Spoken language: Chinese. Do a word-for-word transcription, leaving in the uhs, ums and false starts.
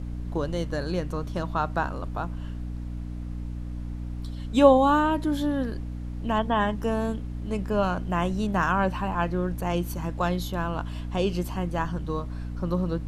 国内的恋综天花板了吧？有啊，就是男男跟那个男一、男二，他俩就是在一起，还官宣了，还一直参加很多很多很多